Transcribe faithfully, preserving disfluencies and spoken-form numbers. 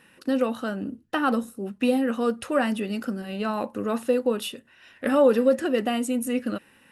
那种很大的湖边，然后突然决定可能要，比如说飞过去，然后我就会特别担心自己可能